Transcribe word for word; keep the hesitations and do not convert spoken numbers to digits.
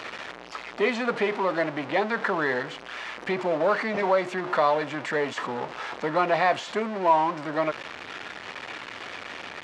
These are the people who are going to begin their careers, people working their way through college or trade school. They're going to have student loans. They're going to